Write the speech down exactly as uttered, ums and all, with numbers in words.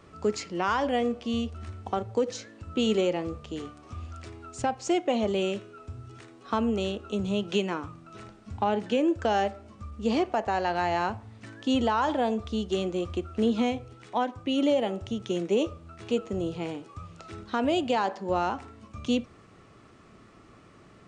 कुछ लाल रंग की और कुछ पीले रंग की। सबसे पहले हमने इन्हें गिना और गिनकर यह पता लगाया कि लाल रंग की गेंदें कितनी हैं और पीले रंग की गेंदें कितनी हैं। हमें ज्ञात हुआ कि